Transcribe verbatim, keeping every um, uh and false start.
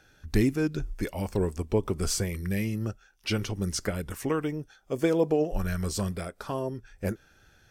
David, the author of the book of the same name, Gentleman's Guide to Flirting, available on Amazon dot com and